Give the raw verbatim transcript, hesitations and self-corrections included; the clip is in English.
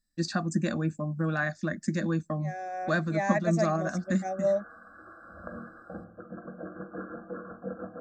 just travel to get away from real life, like to get away from yeah, whatever the yeah, problems are that I'm facing.